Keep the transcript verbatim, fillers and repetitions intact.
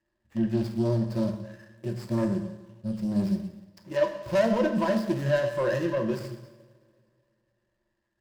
You're just willing to get started. That's amazing. Yeah, Paul, what advice would you have for any of our listeners?